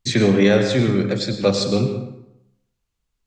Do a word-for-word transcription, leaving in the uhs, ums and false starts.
Sur le Real, sur le F C Barcelone.